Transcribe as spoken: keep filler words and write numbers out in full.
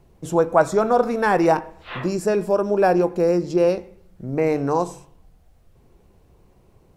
Su ecuación ordinaria dice el formulario que es y menos